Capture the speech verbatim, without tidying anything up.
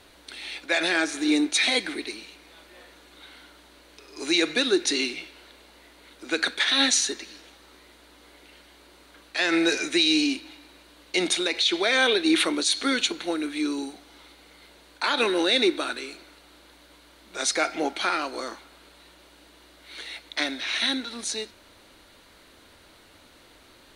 that has the integrity, the ability, the capacity, and the intellectuality from a spiritual point of view, I don't know anybody that's got more power and handles it